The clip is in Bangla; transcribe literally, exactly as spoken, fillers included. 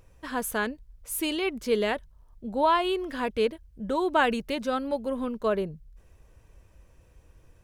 হাসান সিলেট জেলার গোয়াইনঘাটের ডৌবাড়ীতে জন্মগ্রহণ করেন।